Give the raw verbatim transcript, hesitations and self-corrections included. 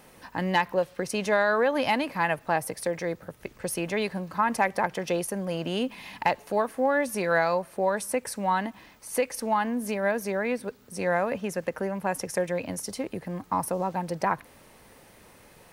a neck lift procedure, or really any kind of plastic surgery pr procedure, you can contact Doctor Jason Leedy at four four zero, four six one, six one zero zero. He's with the Cleveland Plastic Surgery Institute. You can also log on to Doc